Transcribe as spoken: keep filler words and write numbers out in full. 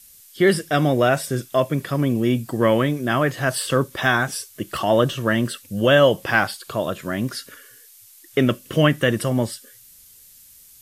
Here's M L S, this up-and-coming league growing. Now it has surpassed the college ranks, well past college ranks, in the point that it's almost